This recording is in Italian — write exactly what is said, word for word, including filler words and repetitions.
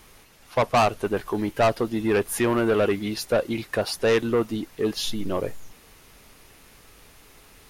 Fa parte del comitato di direzione della rivista "Il Castello di Elsinore".